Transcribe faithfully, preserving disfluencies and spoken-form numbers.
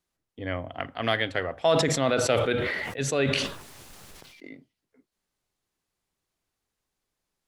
you know, I'm, I'm not going to talk about politics and all that stuff, but it's like,